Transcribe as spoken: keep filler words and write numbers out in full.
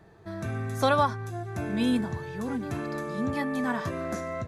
それはミーナは夜になると人間になる。